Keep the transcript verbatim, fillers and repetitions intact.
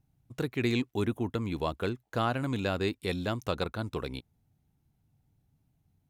യാത്രയ്ക്കിടയിൽ ഒരു കൂട്ടം യുവാക്കൾ കാരണമില്ലാതെ എല്ലാം തകർക്കാൻ തുടങ്ങി.